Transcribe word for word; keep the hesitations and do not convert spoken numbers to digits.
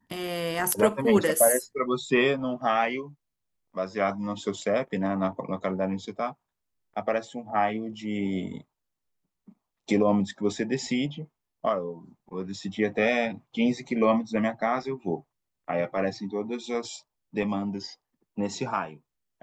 é, as Exatamente, procuras. aparece para você num raio, baseado no seu C E P, né, na localidade onde você está, aparece um raio de quilômetros que você decide. Ó, eu vou decidir até quinze quilômetros da minha casa, eu vou. Aí aparecem todas as demandas nesse raio.